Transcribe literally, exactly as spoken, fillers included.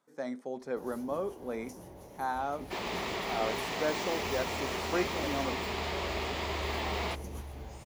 Thankful to remotely have our special guests frequently on the